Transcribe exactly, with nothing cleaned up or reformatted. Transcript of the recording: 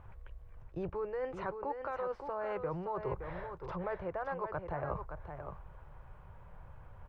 이분은 작곡가로서의 면모도 정말 대단한 것 같아요.